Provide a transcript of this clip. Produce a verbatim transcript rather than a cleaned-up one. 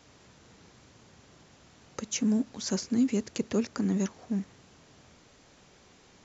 почему у сосны ветки только наверху